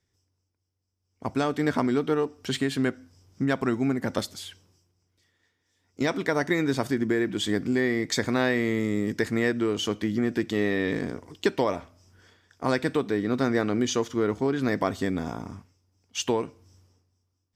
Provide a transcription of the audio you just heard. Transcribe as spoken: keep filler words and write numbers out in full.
Απλά ότι είναι χαμηλότερο σε σχέση με μια προηγούμενη κατάσταση. Η Apple κατακρίνεται σε αυτή την περίπτωση, γιατί λέει, ξεχνάει τεχνιέντος ότι γίνεται και, και τώρα, αλλά και τότε γινόταν διανομή software χωρίς να υπάρχει ένα store